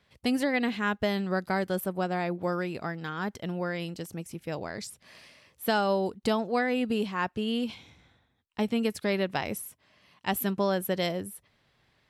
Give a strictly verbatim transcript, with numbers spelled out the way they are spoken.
Things are going to happen regardless of whether I worry or not, and worrying just makes you feel worse. So don't worry, be happy. I think it's great advice, as simple as it is.